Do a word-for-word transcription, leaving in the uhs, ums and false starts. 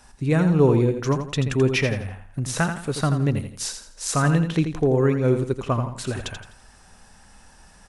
The young lawyer dropped into a chair and sat for some minutes, silently poring over the clerk's letter.